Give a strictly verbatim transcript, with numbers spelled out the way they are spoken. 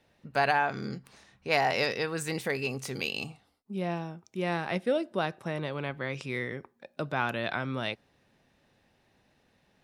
But um, yeah, it, it was intriguing to me. Yeah, yeah. I feel like Black Planet, whenever I hear about it, I'm like,